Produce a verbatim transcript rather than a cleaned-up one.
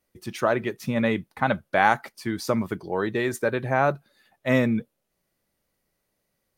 to try to get T N A kind of back to some of the glory days that it had. And